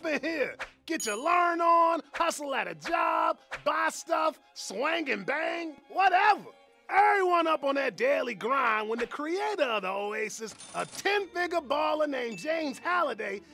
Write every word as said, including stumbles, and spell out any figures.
in here. Get your learn on, hustle at a job, buy stuff, swing and bang, whatever. Everyone up on that daily grind when the creator of the Oasis, a ten-figure baller named James Halliday,